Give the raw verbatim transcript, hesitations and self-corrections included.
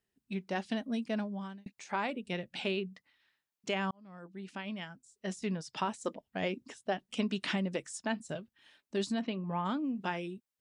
you're definitely going to want to try to get it paid down or refinance as soon as possible, right? Because that can be kind of expensive. There's nothing wrong by